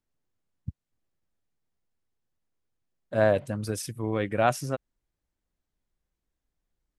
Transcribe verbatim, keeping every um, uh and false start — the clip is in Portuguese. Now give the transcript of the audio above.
É, temos esse voo aí, graças a